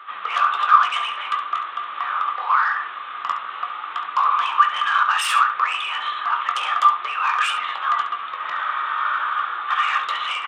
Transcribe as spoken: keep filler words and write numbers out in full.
They don't smell like anything. Or only within a, a short radius of the candle do you actually smell it. And I have to say